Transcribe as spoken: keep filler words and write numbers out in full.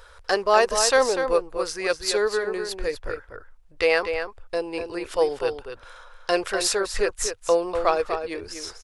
And by, and the, by sermon the sermon book was the Observer, Observer newspaper, newspaper, damp, damp and neatly, and neatly folded, folded, and for and Sir Pitt's own private use. use.